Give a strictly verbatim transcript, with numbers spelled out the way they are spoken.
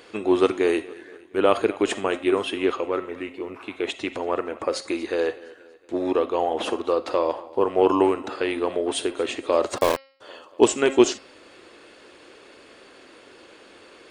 गुजर गए। बिलाखिर कुछ माहीगीरों से ये खबर मिली कि उनकी कश्ती भंवर में फंस गई है। पूरा गांव अफसुर्दा था और मोरलो इंतहाई गम गुस्से का शिकार था। उसने कुछ